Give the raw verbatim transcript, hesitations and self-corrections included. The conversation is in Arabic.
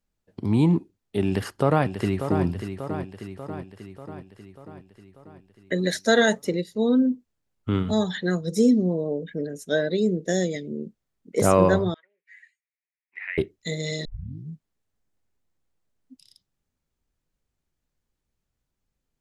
مين اللي اخترع التليفون؟ اللي اخترع التليفون. امم اه احنا واخدينه واحنا صغيرين ده يعني، الاسم ده اه معروف. حقيقي. آه